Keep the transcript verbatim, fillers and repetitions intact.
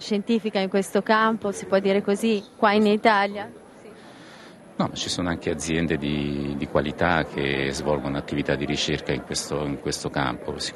scientifica in questo campo, si può dire così, qua in Italia? No, ma ci sono anche aziende di, di qualità che svolgono attività di ricerca in questo, in questo campo.